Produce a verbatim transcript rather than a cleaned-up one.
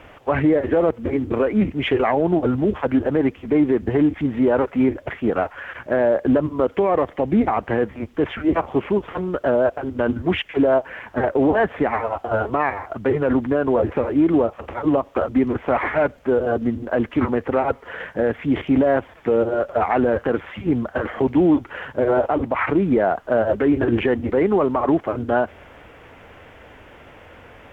وهي جرت بين الرئيس ميشيل عون والموحد الأمريكي ديفيد هيل في زيارته الأخيرة. آه لم تعرف طبيعة هذه التسوية، خصوصا آه أن المشكلة آه واسعة آه مع بين لبنان وإسرائيل وتتعلق بمساحات آه من الكيلومترات آه في خلاف آه على ترسيم الحدود آه البحرية آه بين الجانبين. والمعروف أن